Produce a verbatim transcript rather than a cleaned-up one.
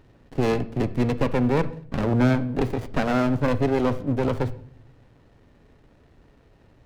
que, que tiene que atender a una desescalada, vamos a decir, de los, de los